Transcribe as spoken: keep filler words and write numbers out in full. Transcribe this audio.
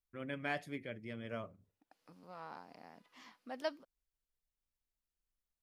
उन्होंने मैच भी कर दिया मेरा। वाह यार, मतलब